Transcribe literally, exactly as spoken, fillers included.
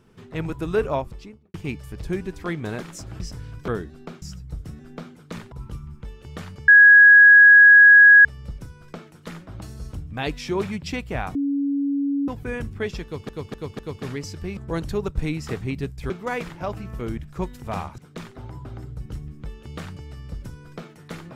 and with the lid off, gently heat for two to three minutes through. Make sure you check out burn pressure cooker, cooker, cooker, cooker recipe or until the peas have heated through. Great healthy food cooked fast.